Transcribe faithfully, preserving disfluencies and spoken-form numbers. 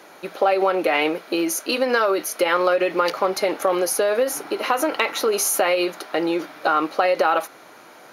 you play one game is, even though it's downloaded my content from the servers, it hasn't actually saved a new um, player data